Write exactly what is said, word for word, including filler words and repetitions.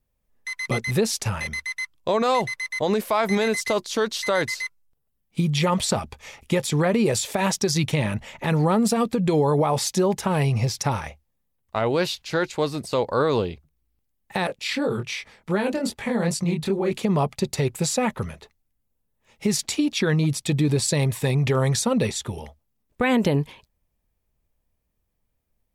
But this time... Oh no! Only five minutes till church starts. He jumps up, gets ready as fast as he can, and runs out the door while still tying his tie. I wish church wasn't so early. At church, Brandon's parents need to wake him up to take the sacrament. His teacher needs to do the same thing during Sunday school. Brandon,